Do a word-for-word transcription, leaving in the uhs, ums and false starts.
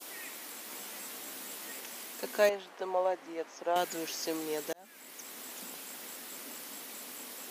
Какая же ты молодец, радуешься мне, да?